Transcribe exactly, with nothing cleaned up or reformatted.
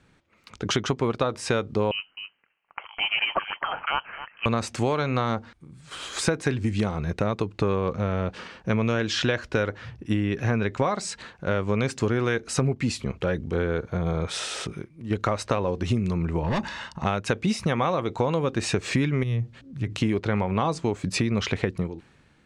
Так що, якщо повертатися до... Вона створена, все це львів'яни, та? Тобто Еммануель Шлехтер і Генрік Варс, вони створили саму пісню, та, якби, яка стала от гімном Львова. А ця пісня мала виконуватися в фільмі, який отримав назву офіційно «Шляхетні Волови».